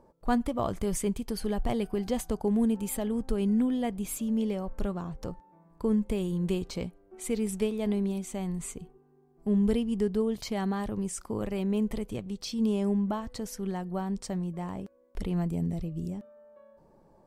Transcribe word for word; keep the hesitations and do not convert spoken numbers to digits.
Quante volte ho sentito sulla pelle quel gesto comune di saluto e nulla di simile ho provato. Con te, invece, si risvegliano i miei sensi. Un brivido dolce e amaro mi scorre e mentre ti avvicini e un bacio sulla guancia mi dai prima di andare via.